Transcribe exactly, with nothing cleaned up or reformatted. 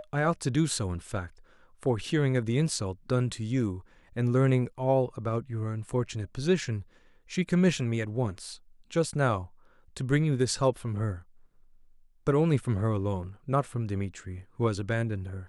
I ought to do so, in fact, for hearing of the insult done to you and learning all about your unfortunate position, she commissioned me at once, just now, to bring you this help from her. But only from her alone, not from Dmitri, who has abandoned her.